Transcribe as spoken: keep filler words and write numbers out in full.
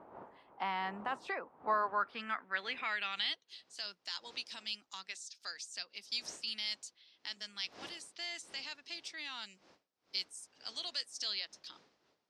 And that's true. We're working really hard on it. So that will be coming August first. So if you've seen it and been like, what is this? They have a Patreon. It's a little bit still yet to come.